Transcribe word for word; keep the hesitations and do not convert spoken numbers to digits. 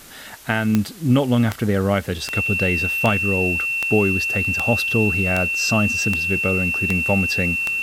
And not long after they arrived there, just a couple of days, a five-year-old boy was taken to hospital. He had signs and symptoms of Ebola, including vomiting